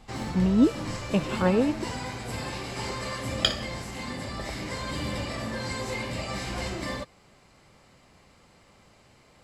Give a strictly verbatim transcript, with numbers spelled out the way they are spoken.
Me? Afraid?